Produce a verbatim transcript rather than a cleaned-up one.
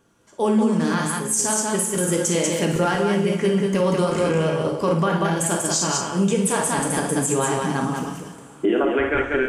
O lună astăzi, șaptesprezece februarie, de când Teodor Corban m-a lăsat așa, înghețat, a lăsat în ziua aia când am aflat. El a plecat